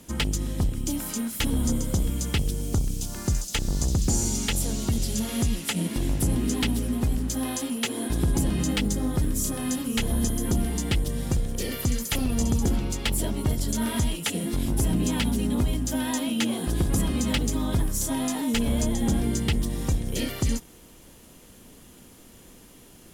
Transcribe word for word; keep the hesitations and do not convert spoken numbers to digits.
If you fall, tell me that you love me, tell me I'm not gonna empire, tell me that we're going outside, yeah. If you fall, tell me that you like it, tell me I don't need no invite, yeah. Tell me that we're going outside, yeah. If you